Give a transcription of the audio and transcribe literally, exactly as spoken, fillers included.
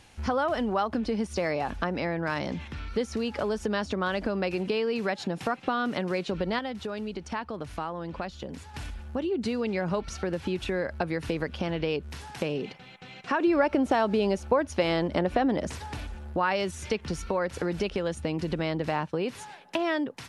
Hello and welcome to Hysteria. I'm Erin Ryan. This week, Alyssa Mastromonaco, Megan Gailey, Rechna Fruchtbaum, and Rachel Bonnetta join me to tackle the following questions. What do you do when your hopes for the future of your favorite candidate fade? How do you reconcile being a sports fan and a feminist? Why is stick to sports a ridiculous thing to demand of athletes? And